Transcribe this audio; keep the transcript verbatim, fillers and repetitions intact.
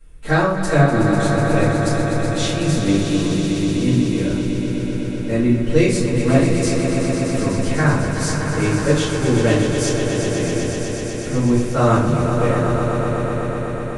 Count Tammuz affect cheese-making in India, and in place of rennet from calves, a vegetable rennet from with thani.